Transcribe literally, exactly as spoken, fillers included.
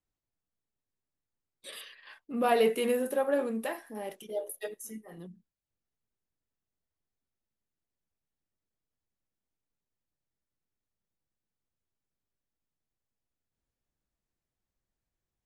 Vale, ¿tienes otra pregunta? A ver, que ya me estoy emocionando.